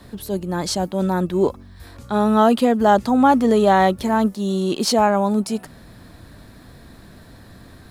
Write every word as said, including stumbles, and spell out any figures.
subsogina isha donandu nga kerbla thongma dilaya kerangi isha rawangluti